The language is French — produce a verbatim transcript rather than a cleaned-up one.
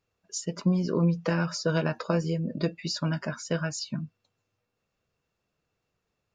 Cette mise au mitard serait la troisième depuis son incarcération.